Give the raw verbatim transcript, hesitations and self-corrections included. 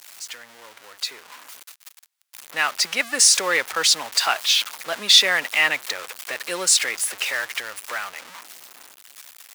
during World War Two. Now, to give this story a personal touch, let me share an anecdote that illustrates the character of Browning.